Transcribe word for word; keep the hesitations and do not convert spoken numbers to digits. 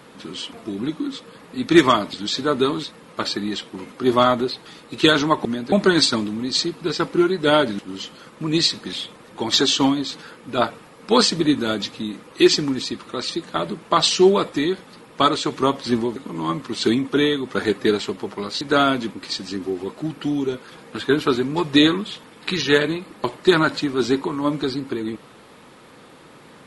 públicos e privados dos cidadãos, parcerias público-privadas, e que haja uma compreensão do município dessa prioridade dos munícipes, concessões, da possibilidade que esse município classificado passou a ter para o seu próprio desenvolvimento econômico, para o seu emprego, para reter a sua população, para que se desenvolva a cultura. Nós queremos fazer modelos que gerem alternativas econômicas e emprego.